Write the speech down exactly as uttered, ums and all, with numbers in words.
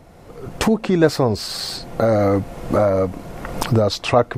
two key lessons uh, uh, that struck